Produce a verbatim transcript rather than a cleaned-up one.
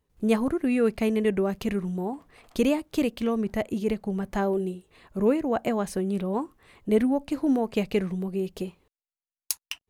Nyahururu yũĩkaine nĩ ũndũ wa kĩrurumo kĩrĩa kĩrĩ kilomita igĩrĩ kuma taũni. Rũĩ rwa Ewaso Nyiro nĩruo kĩhumo kĩa kĩrurumo gĩkĩ.